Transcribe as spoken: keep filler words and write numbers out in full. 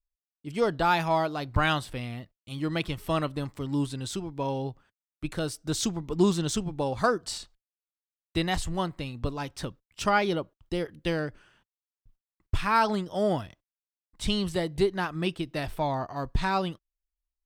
if you're a diehard like Browns fan and you're making fun of them for losing the Super Bowl because the Super losing the Super Bowl hurts, then that's one thing. But like to try it up, they're they're piling on. Teams that did not make it that far are piling